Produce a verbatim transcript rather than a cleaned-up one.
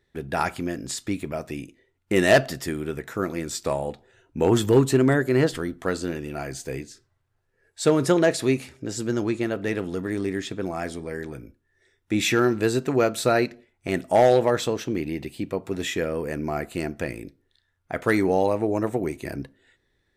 to document and speak about the ineptitude of the currently installed, most votes in American history, President of the United States. So until next week, this has been the Weekend Update of Liberty, Leadership, and Lives with Larry Litton. Be sure and visit the website and all of our social media to keep up with the show and my campaign. I pray you all have a wonderful weekend.